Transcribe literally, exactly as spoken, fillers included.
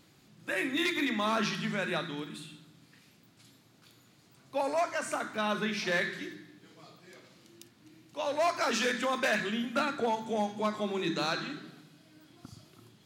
denigre imagem de vereadores, coloca essa casa em xeque, coloca a gente uma berlinda com, com, com a comunidade,